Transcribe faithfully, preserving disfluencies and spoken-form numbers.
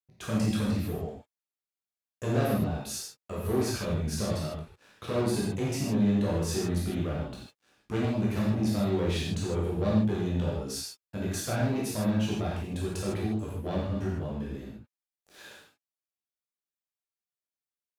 twenty twenty-four. Eleven Labs, a voice cloning startup, closed an eighty million dollars Series B round, bringing the company's valuation to over one billion dollars and expanding its financial backing to a total of one hundred one million dollars.